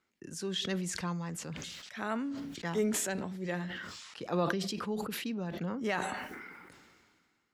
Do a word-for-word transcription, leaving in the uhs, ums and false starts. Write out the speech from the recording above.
So schnell wie es kam, meinst du? Kam, ja. Ging es dann auch wieder. Okay, aber richtig hochgefiebert, ne? Ja.